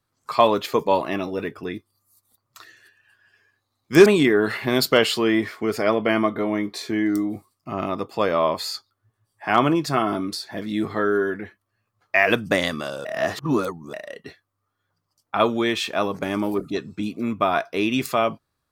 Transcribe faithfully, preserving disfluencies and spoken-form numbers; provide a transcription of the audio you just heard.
college football analytically. This year, and especially with Alabama going to uh, the playoffs, how many times have you heard Alabama red? I wish Alabama would get beaten by eighty-five